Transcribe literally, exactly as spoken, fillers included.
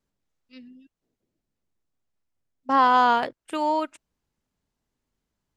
भा ट्रू।